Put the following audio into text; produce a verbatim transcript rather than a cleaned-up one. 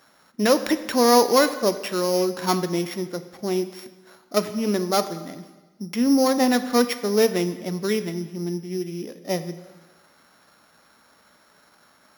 No pictorial or sculptural combinations of points of human loveliness do more than approach the living and breathing human beauty as